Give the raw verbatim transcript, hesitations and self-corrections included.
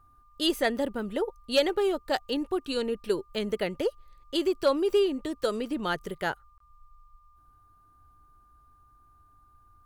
ఈ సందర్భంలో ఎనభై ఒక్క ఇన్పుట్ యూనిట్లు ఎందుకంటే ఇది తొమ్మిది ఇంటు తొమ్మిది మాతృక.